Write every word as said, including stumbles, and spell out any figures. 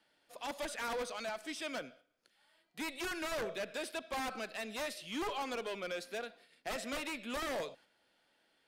office hours on our fishermen. Did you know that this department, and yes, you, Honourable Minister, has made it law